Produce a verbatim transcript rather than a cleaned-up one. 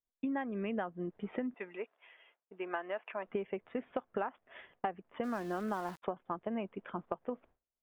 inanimé dans une piscine publique. Des manœuvres qui ont été effectuées sur place. La victime, un homme dans la soixantaine, a été transporté au